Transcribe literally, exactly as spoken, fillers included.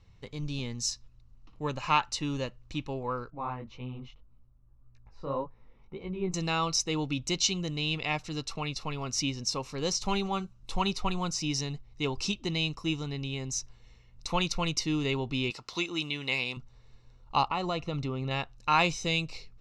the Indians were the hot two that people were wanted changed. So the Indians announced they will be ditching the name after the twenty twenty-one season. So for this twenty twenty-one season, they will keep the name Cleveland Indians. twenty twenty-two, they will be a completely new name. Uh, I like them doing that. I think